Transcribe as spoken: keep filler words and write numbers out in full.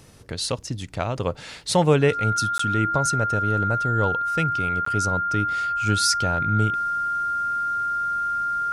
Sorti du cadre. Son volet intitulé Pensée matérielle Material Thinking est présenté jusqu'à mai